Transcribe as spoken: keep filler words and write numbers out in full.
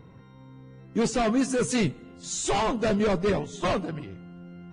E o salmista diz assim: sonda-me, ó Deus, sonda-me.